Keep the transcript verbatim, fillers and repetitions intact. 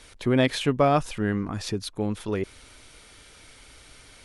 To an extra bathroom, I said scornfully.